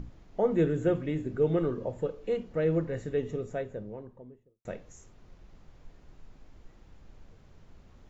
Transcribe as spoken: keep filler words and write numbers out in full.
On the reserve lease, the government will offer eight private residential sites and one commercial sites.